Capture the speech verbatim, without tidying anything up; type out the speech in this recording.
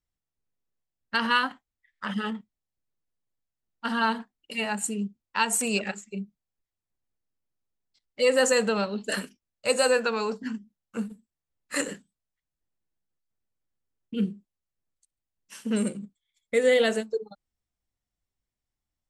Ajá, ajá, ajá, eh, así, así, así. Ese acento me gusta. Ese acento me gusta. Ese es el acento.